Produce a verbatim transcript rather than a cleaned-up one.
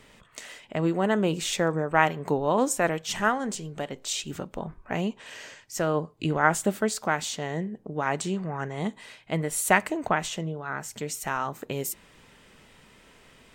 And we want to make sure we're writing goals that are challenging but achievable, right? So you ask the first question, why do you want it? And the second question you ask yourself is,